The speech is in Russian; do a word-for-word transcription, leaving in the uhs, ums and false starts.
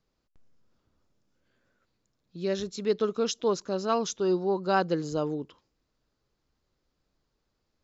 Я же тебе только что сказал, что его Гадель зовут.